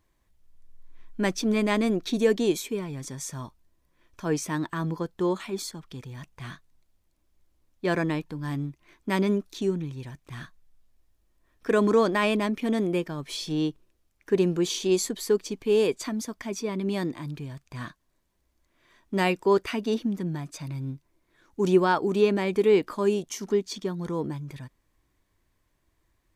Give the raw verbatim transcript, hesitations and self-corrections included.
마침내 나는 기력이 쇠하여져서 더 이상 아무것도 할 수 없게 되었다. 여러 날 동안 나는 기운을 잃었다. 그러므로 나의 남편은 내가 없이 그린부시 숲속 집회에 참석하지 않으면 안 되었다. 낡고 타기 힘든 마차는 우리와 우리의 말들을 거의 죽을 지경으로 만들었다.